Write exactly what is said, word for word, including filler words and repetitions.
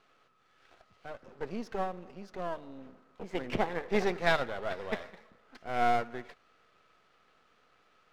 Uh, but he's gone, he's gone... He's I mean, in Canada. He's in Canada, by the way. uh,